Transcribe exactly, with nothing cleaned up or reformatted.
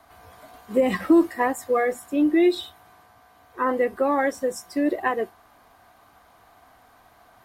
The hookahs were extinguished and the guards stood at attention.